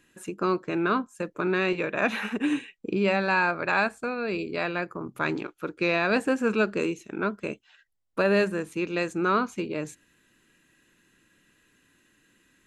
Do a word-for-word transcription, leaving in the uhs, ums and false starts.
así como que no, se pone a llorar y ya la abrazo y ya la acompaño, porque a veces es lo que dicen, ¿no? Que puedes decirles no si ya es